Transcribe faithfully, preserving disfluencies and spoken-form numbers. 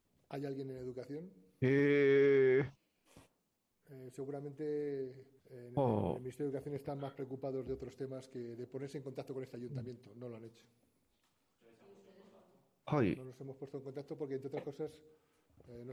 ¿Hay alguien en educación? Eh... Eh, seguramente en, oh. en el Ministerio de Educación están más preocupados de otros temas que de ponerse en contacto con este ayuntamiento. No lo han hecho. Ay. No nos hemos puesto en contacto porque, entre otras cosas, eh, no